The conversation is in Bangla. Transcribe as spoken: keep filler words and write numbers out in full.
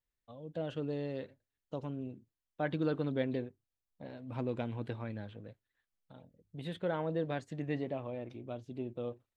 আহ, ওটা আসলে তখন পার্টিকুলার কোনো ব্যান্ডের ভালো গান হতে হয় না আসলে। আহ, বিশেষ করে আমাদের ভার্সিটিতে যেটা হয় আর কি, ভার্সিটিতে তো